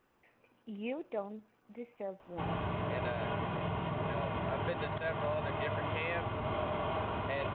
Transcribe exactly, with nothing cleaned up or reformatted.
You don't deserve one. And uh, you know, I've been to several other different camps, and